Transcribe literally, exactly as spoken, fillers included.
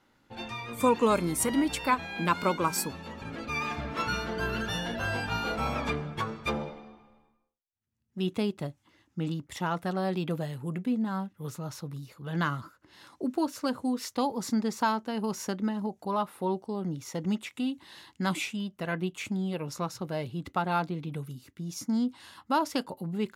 Folklorní sedmička na Proglasu. Vítejte, milí přátelé lidové hudby na rozhlasových vlnách. U poslechu sto osmdesátého sedmého kola folklorní sedmičky, naší tradiční rozhlasové hitparády lidových písní, vás jako obvykle